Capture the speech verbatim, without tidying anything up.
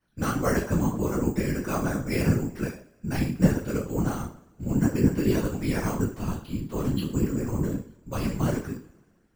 நான் வழக்கமாக போகிற ரூட்டை எடுக்காமல் வேறு ரூட்டில் நைட் நேரத்தில் போனால் முன்ன பின்ன தெரியாதவங்க யாராவது தாக்கி தொலைஞ்சு போயிடுவேணும்னு பயமாக இருக்குது.